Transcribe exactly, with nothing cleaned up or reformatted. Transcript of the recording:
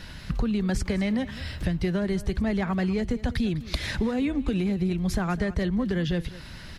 كل مسكن في انتظار استكمال عمليات التقييم. ويمكن لهذه المساعدات المدرجة في